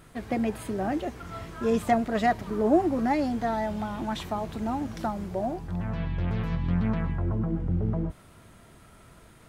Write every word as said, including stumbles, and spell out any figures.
Até Medicilândia. E esse é um projeto longo, né? Ainda é uma, um asfalto não tão bom.